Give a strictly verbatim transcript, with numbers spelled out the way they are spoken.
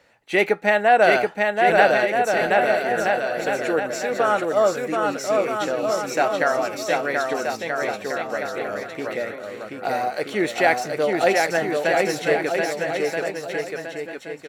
Jacob Panetta, Jacob Panetta, Panetta, Jordan Subban of the South Carolina Stingrays, Jordan Stingrays, Jordan Stingrays, P K, accused Jacksonville Icemen, defenseman Jacob, Jacob, Jacob, Jacob.